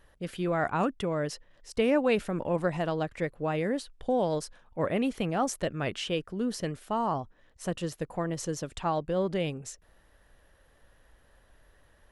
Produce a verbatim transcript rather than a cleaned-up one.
If you are outdoors, stay away from overhead electric wires, poles, or anything else that might shake loose and fall, such as the cornices of tall buildings.